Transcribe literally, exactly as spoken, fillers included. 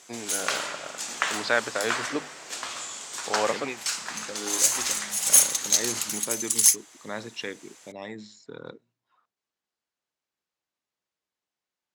إمم. آآ المساعد بتاع يورجن كلوب وهو يا رفض. ابني ده الأهلي كان كان عايز مساعد يورجن كلوب، وكان عايز تشافي، وكان عايز